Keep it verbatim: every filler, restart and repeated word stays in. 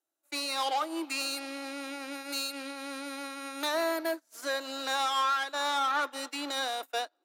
في ريب مما نزلنا على عبدنا